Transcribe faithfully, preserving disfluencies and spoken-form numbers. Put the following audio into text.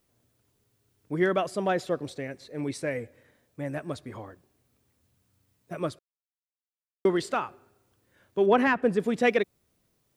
We hear about somebody's circumstance and we say, man, that must be hard. That must be where we stop. But what happens if we take it